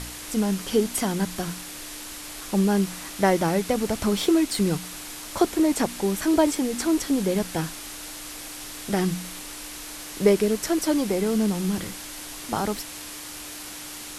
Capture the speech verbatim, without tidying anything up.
하지만 개의치 않았다. 엄만 날 낳을 때보다 더 힘을 주며 커튼을 잡고 상반신을 천천히 내렸다. 난 내게로 천천히 내려오는 엄마를 말없이